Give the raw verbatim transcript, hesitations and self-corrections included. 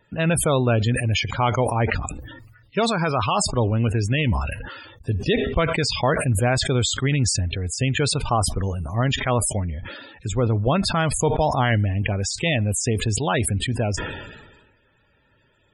an N F L legend, and a Chicago icon. He also has a hospital wing with his name on it. The Dick Butkus Heart and Vascular Screening Center at Saint Joseph Hospital in Orange, California, is where the one-time football Ironman got a scan that saved his life in two thousand.